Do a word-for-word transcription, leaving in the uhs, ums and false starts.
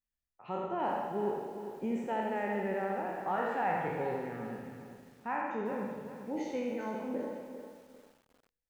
Hatta bu insellerle beraber alfa erkek olmayanlar. Her türlü bu şeyin altında